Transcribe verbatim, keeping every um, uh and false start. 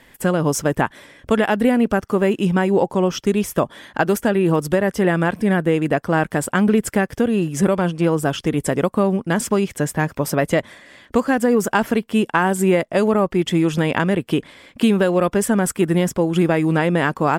celého sveta. Podľa Adriany Patkovej ich majú okolo štyristo a dostali ich od zberateľa Martina Davida Clarka z Anglicka, ktorý ich zhromaždil za štyridsať rokov na svojich cestách po svete. Pochádzajú z Afriky, Ázie, Európy či Južnej Ameriky. Kým v Európe sa masky dnes používajú najmä ako